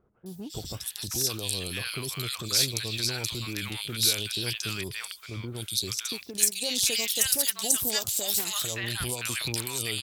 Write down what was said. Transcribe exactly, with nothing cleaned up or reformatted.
Mmh mh. pour participer à leur, heu, leur collecte nationale dans un élan un peu de de solidarité entre nos nos deux entités. Qu'est-ce que les jeunes présents sur place vont pouvoir faire? Alors ils vont pouvoir découvrir, heu